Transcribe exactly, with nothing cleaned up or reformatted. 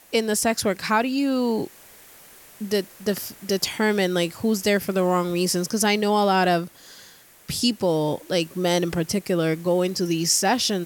in the sex work, how do you de- de- determine like who's there for the wrong reasons? Because I know a lot of people, like men in particular, go into these sessions